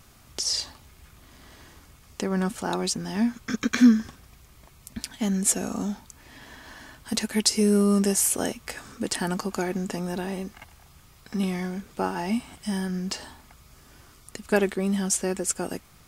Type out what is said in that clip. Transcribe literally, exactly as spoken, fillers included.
there were no flowers in there. And so I took her to this like botanical garden thing that I nearby, and they've got a greenhouse there that's got like